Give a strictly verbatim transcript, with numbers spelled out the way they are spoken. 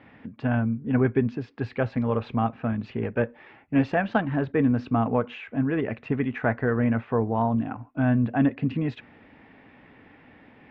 Um, you know, we've been just discussing a lot of smartphones here, but you know, Samsung has been in the smartwatch and really activity tracker arena for a while now, and and it continues to